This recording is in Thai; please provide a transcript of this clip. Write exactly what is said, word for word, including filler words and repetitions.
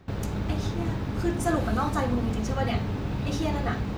ไอ้เหี้ยคือสรุปมันนอกใจมึงจริงๆใช่ป่ะเนี่ยไอ้เหี้ยนั่นน่ะ